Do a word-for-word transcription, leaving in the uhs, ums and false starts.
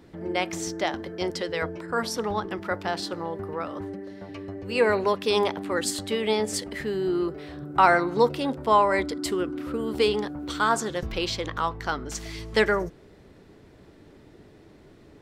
next step into their personal and professional growth. We are looking for students who are looking forward to improving positive patient outcomes that are